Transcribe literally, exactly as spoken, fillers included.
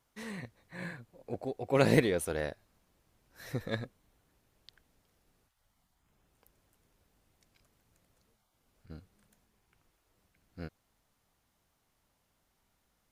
おこ、怒られるよ、それ。うん。うん。